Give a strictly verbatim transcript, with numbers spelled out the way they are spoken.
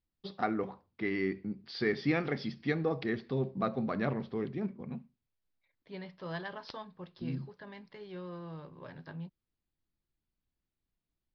a los que se sigan resistiendo a que esto va a acompañarnos todo el tiempo, ¿no? Tienes toda la razón, porque Mm. justamente yo, bueno, también